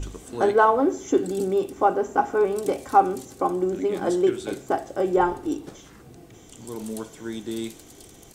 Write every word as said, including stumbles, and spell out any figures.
Allowance should be made for the suffering that comes from losing again, a leg at such a young age. A little more three D.